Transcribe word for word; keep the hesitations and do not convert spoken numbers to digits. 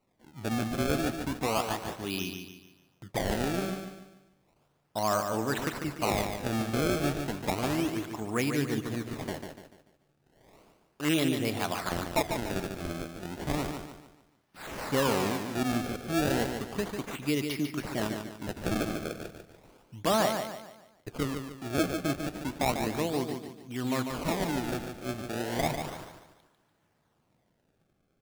the majority of people actually born are over sixty-five, and their risk of dying is greater than ten percent. And they have a higher population at the time. So, when you see all the statistics, you get a two percent mortality. But, if you're less than sixty-five years old, your mortality is less.